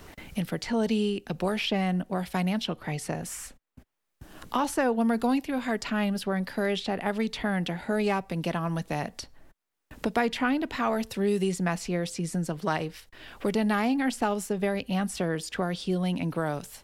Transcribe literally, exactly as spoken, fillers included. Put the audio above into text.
infertility, abortion, or a financial crisis. Also, when we're going through hard times, we're encouraged at every turn to hurry up and get on with it. But by trying to power through these messier seasons of life, we're denying ourselves the very answers to our healing and growth.